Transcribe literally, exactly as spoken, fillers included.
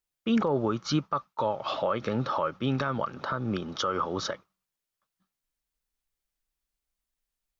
邊個會知北角海景台邊間雲吞麵最好食